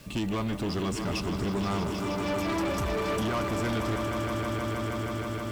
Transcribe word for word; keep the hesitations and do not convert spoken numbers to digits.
Ki glavni tužilac Haškog tribunala. Jaka zemlja treba